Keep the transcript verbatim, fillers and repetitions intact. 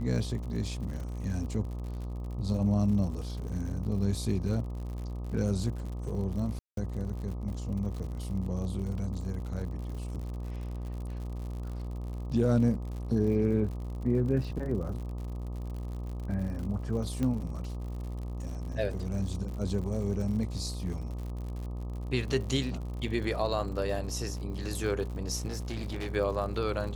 gerçekleşmiyor. Yani çok zamanını alır. E, dolayısıyla birazcık oradan fedakarlık etmek zorunda kalıyorsun. Bazı öğrencileri kaybediyorsun. Yani e, bir de şey var. E, motivasyon var. Yani evet. Öğrenciler acaba öğrenmek istiyor mu? Bir de dil gibi bir alanda, yani siz İngilizce öğretmenisiniz, dil gibi bir alanda öğrenci